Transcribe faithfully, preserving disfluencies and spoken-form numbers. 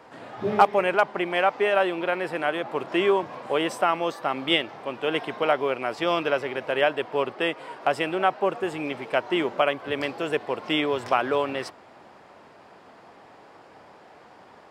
a poner la primera piedra de un gran escenario deportivo. Hoy estamos también con todo el equipo de la Gobernación, de la Secretaría del Deporte, haciendo un aporte significativo para implementos deportivos, balones,